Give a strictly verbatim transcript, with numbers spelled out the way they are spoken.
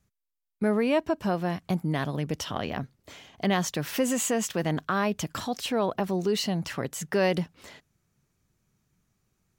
Maria Popova and Natalie Batalha, an astrophysicist with an eye to cultural evolution towards good,